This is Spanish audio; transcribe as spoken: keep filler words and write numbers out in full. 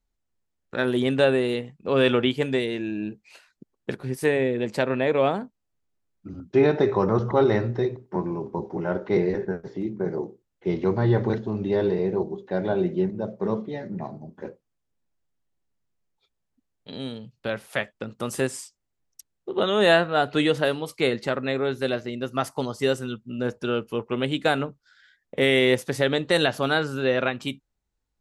La leyenda de, o del origen del, del, ese- del charro negro, ¿ah? Fíjate, conozco al ente por lo popular que es, así, pero que yo me haya puesto un día a leer o buscar la leyenda propia, no, nunca. Mm, perfecto. Entonces, pues bueno, ya ah, tú y yo sabemos que el charro negro es de las leyendas más conocidas en el- nuestro folclore mexicano, eh, especialmente en las zonas de ranchito.